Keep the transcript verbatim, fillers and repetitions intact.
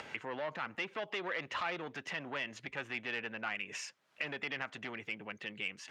for a long time. They felt they were entitled to ten wins because they did it in the nineties, and that they didn't have to do anything to win ten games.